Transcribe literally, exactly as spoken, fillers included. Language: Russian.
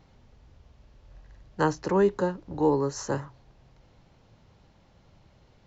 настройка голоса